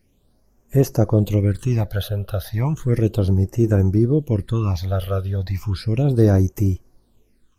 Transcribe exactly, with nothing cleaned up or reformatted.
Esta controvertida presentación fue retransmitida en vivo por todas las radiodifusoras de Haití.